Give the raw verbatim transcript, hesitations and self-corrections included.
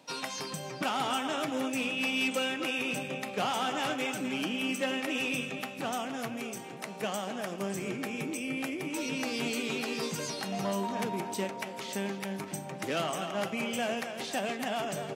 ప్రాణము నీవని గానమే నీదని ప్రాణమే గానమని మౌన విచక్షణ ధ్యాన విలక్షణ